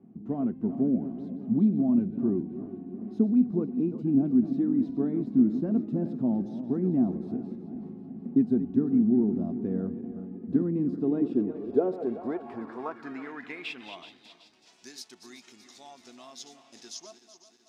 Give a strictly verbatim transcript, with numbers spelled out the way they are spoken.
The product performs. We wanted proof. So we put eighteen hundred series sprays through a set of tests called Spraynalysis. It's a dirty world out there. During installation, dust and grit can collect in the irrigation line. This debris can clog the nozzle and disrupt